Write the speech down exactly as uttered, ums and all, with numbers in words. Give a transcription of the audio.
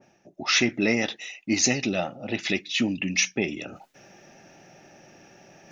Uschè bler es eir la reflecziun d'ün spejel.